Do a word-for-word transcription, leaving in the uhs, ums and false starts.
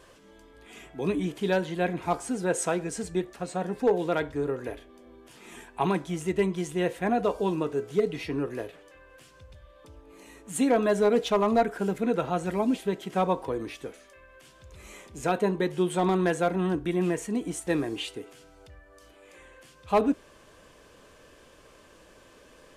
Bunu ihtilalcilerin haksız ve saygısız bir tasarrufu olarak görürler. Ama gizliden gizliye fena da olmadı diye düşünürler. Zira mezarı çalanlar kılıfını da hazırlamış ve kitaba koymuştur. Zaten Bediüzzaman mezarının bilinmesini istememişti. Halbuki